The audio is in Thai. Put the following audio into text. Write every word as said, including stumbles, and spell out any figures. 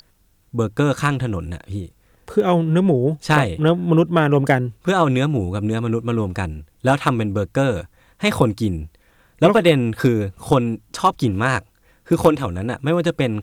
เบอร์เกอร์ข้างถนนน่ะพี่เพื่อเอาเนื้อหมูใช่เนื้อมนุษย์มารวมกันเพื่อเอาเนื้อหมูกับเนื้อมนุษย์มารวมกันแล้วทำเป็นเบอร์เกอร์ให้คนกินแล้วประเด็นคือคนชอบกินมากคือคนแถวนั้นน่ะไม่ว่าจะเป็น